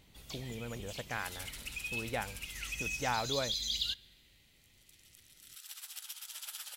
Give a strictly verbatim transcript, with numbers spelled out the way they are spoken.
พรุ่งนี้มันมันอยู่ราชการนะรู้หรือยังหยุดยาวด้วย